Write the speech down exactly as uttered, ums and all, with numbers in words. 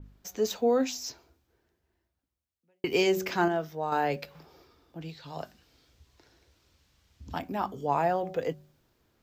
this horse. It is kind of like, what do you call it? Like not wild, but it